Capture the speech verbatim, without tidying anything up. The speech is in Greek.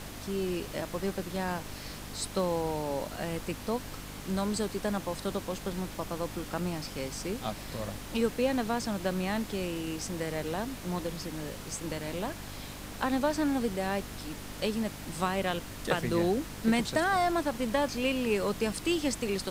εκεί από δύο παιδιά στο ε, TikTok. Νόμιζα ότι ήταν από αυτό το απόσπασμα του Παπαδόπουλου, καμία σχέση. Α, τώρα. Οι οποίοι ανεβάσαν, ο Νταμιάν και η Σιντερέλα, η Modern Cinderella, ανεβάσαν ένα βιντεάκι, έγινε viral και παντού. Μετά έμαθα από την Dutch Lily ότι αυτή είχε στείλει στο